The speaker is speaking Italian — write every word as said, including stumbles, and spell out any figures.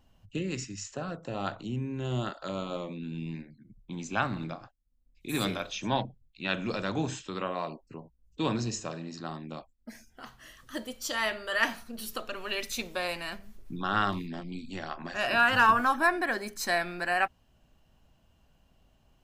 che sei stata in, ehm, in Islanda. Io devo Sì. andarci mo, in- ad agosto tra l'altro. Tu quando sei stata in Islanda? A dicembre, giusto per volerci bene. Mamma mia, ma Eh, Era o novembre o dicembre, era